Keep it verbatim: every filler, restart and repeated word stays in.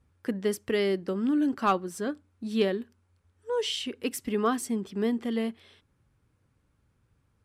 Cât despre domnul în cauză, el nu-și exprima sentimentele